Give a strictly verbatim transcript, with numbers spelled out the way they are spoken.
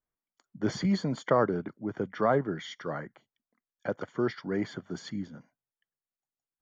The season started with a drivers' strike at the first race of the season.